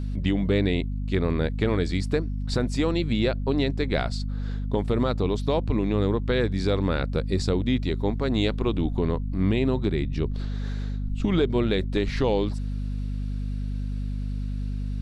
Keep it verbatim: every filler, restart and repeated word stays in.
di un bene che non, che non esiste? Sanzioni via o niente gas. Confermato lo stop, l'Unione Europea è disarmata e sauditi e compagnia producono meno greggio. Sulle bollette, Scholz